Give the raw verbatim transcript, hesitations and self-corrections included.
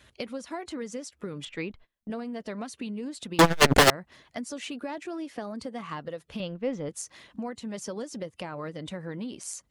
It was hard to resist Broom Street, knowing that there must be news to be heard there, and so she gradually fell into the habit of paying visits, more to Miss Elizabeth Gower than to her niece.